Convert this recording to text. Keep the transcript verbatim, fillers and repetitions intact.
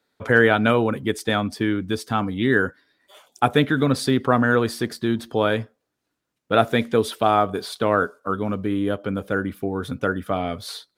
Perry, I know when it gets down to this time of year, I think you're going to see primarily six dudes play, but I think those five that start are going to be up in the thirty-fours and thirty-fives